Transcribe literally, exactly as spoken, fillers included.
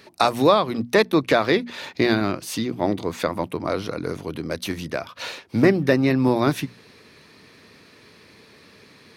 avoir une tête au carré et ainsi rendre fervent hommage à l'œuvre de Mathieu Vidard. Même Daniel Morin fit